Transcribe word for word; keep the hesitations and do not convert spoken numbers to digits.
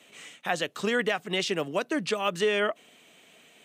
has a clear definition of what their jobs are,